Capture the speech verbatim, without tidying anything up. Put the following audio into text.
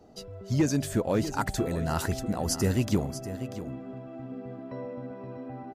Hier sind für euch aktuelle Nachrichten aus der Region.